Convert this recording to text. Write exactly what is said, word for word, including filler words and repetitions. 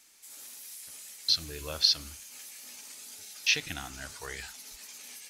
Somebody left some chicken on there for you.